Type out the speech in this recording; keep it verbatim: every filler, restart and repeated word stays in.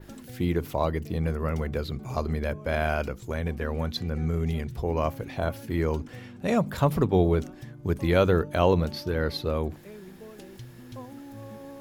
feet of fog at the end of the runway doesn't bother me that bad. I've landed there once in the Mooney and pulled off at half field. I think I'm comfortable with, with the other elements there, so